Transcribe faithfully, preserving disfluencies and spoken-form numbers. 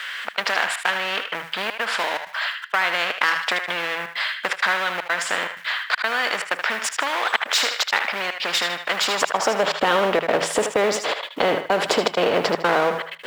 into a sunny and beautiful Friday afternoon with Carla Morrison. Carla is the principal at Chit Chat Communications, and she is also the founder of Sisters and of Today and Tomorrow.